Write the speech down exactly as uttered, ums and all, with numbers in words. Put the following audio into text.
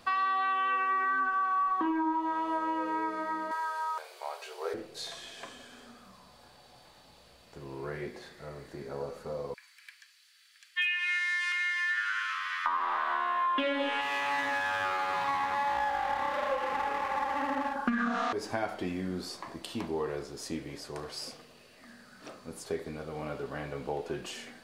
Modulate the rate of the L F O. You just have to use the keyboard as a C V source. Let's take another one of the random voltage